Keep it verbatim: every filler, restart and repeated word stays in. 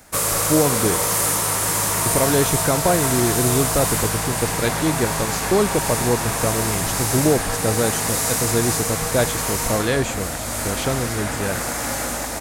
фонды управляющих компаний или результаты по каким-то стратегиям, там столько подводных камней, что в лоб сказать, что это зависит от качества управляющего, совершенно нельзя.